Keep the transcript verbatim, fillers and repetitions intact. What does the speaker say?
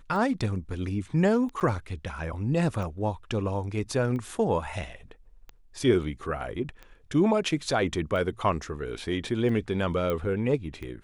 I don't believe no crocodile never walked along its own forehead," Sylvie cried, too much excited by the controversy to limit the number of her negative.